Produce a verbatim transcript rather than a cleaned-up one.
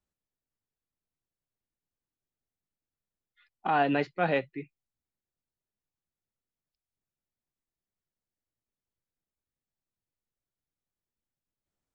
Ah, é mais pra rap.